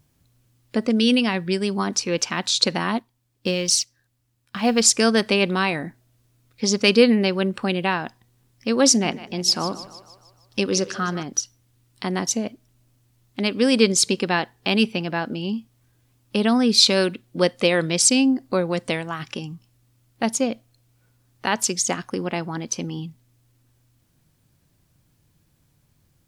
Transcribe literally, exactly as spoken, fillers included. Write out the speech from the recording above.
But the meaning I really want to attach to that is I have a skill that they admire. Because if they didn't, they wouldn't point it out. It wasn't an insult. It was a comment. And that's it. And it really didn't speak about anything about me. It only showed what they're missing or what they're lacking. That's it. That's exactly what I want it to mean.